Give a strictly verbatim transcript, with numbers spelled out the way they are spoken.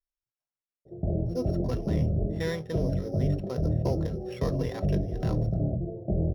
Subsequently, Sherrington was released by the Falcons shortly after the announcement.